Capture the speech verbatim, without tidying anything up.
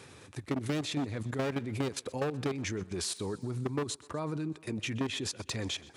The Convention have guarded against all danger of this sort with the most provident and judicious attention.